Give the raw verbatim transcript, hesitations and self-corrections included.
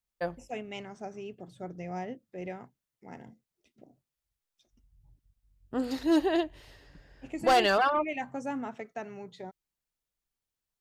Soy menos así, por suerte igual, pero bueno, tipo, es que soy muy Bueno, vamos. sensible y las cosas me afectan mucho.